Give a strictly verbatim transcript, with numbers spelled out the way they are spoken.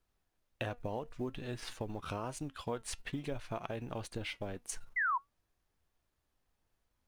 Erbaut wurde es vom Rasenkreuz-Pilgerverein aus der Schweiz.